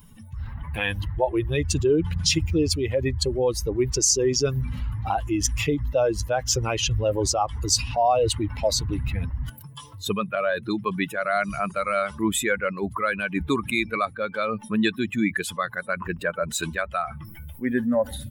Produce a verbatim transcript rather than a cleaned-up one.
And what we need to do, particularly as we head in towards the winter season, uh, is keep those vaccination levels up as high as we possibly can. Sementara itu, pembicaraan antara Rusia dan Ukraina di Turki telah gagal menyetujui kesepakatan gencatan senjata. We did not